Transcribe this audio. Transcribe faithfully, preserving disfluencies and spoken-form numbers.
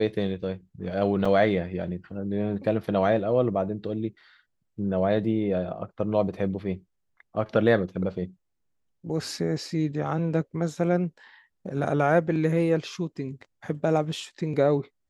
ايه تاني طيب، او نوعية يعني، خلينا نتكلم في نوعية الاول وبعدين تقول لي النوعية دي اكتر نوع بتحبه فين، اكتر لعبة بتحبها فين. بص يا سيدي، عندك مثلا الألعاب اللي هي الشوتينج، بحب ألعب الشوتينج أوي.